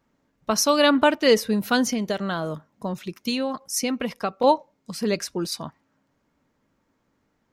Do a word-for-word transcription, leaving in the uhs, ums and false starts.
Pasó gran parte de su infancia internado, conflictivo, siempre escapó o se le expulsó.